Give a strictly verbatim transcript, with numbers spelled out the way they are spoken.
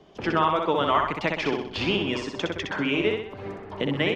astronomical and architectural genius it took to create it, enabled